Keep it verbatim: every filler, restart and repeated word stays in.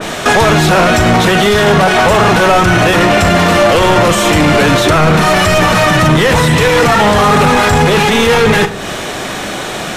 Fuerza se lleva por delante, todo sin pensar, y es que el amor que tiene